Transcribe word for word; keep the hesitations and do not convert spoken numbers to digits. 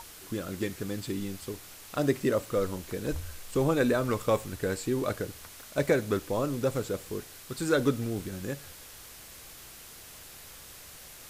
يعني كمان جايين. سو عندي كتير افكار هون كانت. سو هون اللي عمله خاف من كاشي واكل اكلت بالبان ودفع شفور which is a good move يعني.